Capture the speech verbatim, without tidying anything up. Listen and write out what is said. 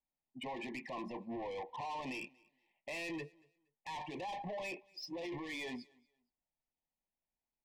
Georgia becomes a royal colony. And after that point, slavery is